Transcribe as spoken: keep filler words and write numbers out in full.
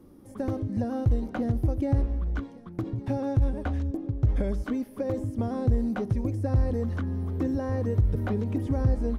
Stop loving, can't forget her. Her sweet face smiling, get you excited, delighted, the feeling keeps rising.